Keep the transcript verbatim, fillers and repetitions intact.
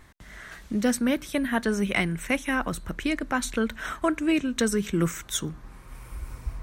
Das Mädchen hatte sich einen Fächer aus Papier gebastelt und wedelte sich Luft zu.